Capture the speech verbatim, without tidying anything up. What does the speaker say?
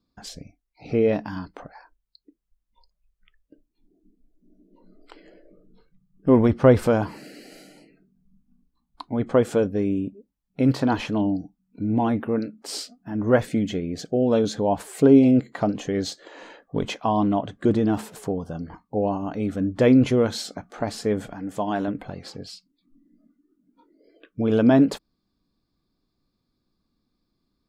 mercy, hear our prayer. Lord, we pray for we pray for the international migrants and refugees, all those who are fleeing countries which are not good enough for them, or are even dangerous, oppressive and violent places. We lament